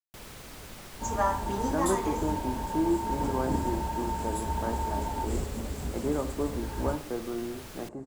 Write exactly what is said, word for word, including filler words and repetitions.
Number taken is three twenty-one to two seventy-five ninety-eight at the date of birth is one February nineteen